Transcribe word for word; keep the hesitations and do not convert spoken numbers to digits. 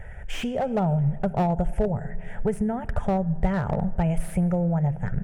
She alone of all the four was not called thou by a single one of them.